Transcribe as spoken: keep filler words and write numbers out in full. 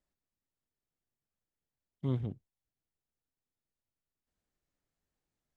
হুম হুম।